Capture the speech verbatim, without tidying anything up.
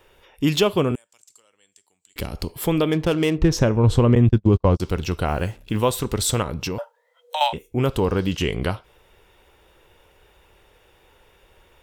Il gioco non è particolarmente complicato, fondamentalmente servono solamente due cose per giocare, il vostro personaggio e una torre di Jenga.